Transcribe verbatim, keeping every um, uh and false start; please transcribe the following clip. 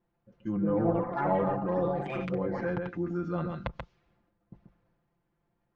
You know how the law of the boy said to the son.